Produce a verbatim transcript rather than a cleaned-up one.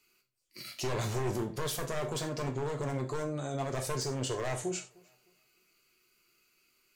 Κύριε Λαμπρίδου, πρόσφατα ακούσαμε τον Υπουργό Οικονομικών να μεταφέρει σε δημοσιογράφους